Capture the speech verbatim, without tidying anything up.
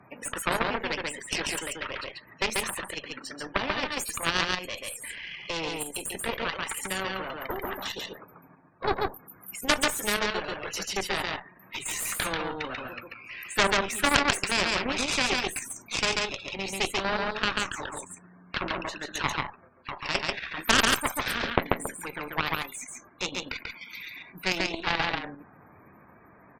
It's because all the other rings is just liquid. This has a pigment, and the way I describe this is it's a bit like snow globe. Oh, actually. Oh, it's not a snow globe, but it is a, it's a skull globe. So when you saw this clear, when you shake it, shake it, can you see all the particles come onto the top? Okay? And that's what happens with a white ink. The, um,